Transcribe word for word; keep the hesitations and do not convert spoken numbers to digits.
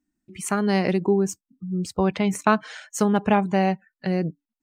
pisane reguły społeczeństwa są naprawdę